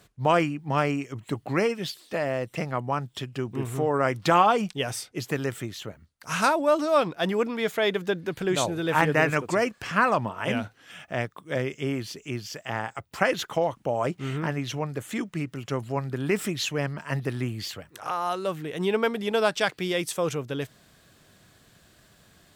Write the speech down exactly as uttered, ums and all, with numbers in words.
My my the greatest uh, thing I want to do before mm-hmm. I die yes. is the Liffey swim. Ah, well done. And you wouldn't be afraid of the, the pollution no. of the Liffey? And then a great pal of mine yeah. uh, is is uh, a Pres Cork boy, mm-hmm. and he's one of the few people to have won the Liffey swim and the Lee swim. Ah, lovely. And you remember, you know that Jack B. Yates photo of the Liffey?